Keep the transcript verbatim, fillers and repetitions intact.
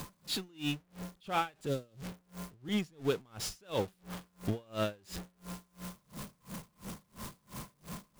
actually tried to reason with myself was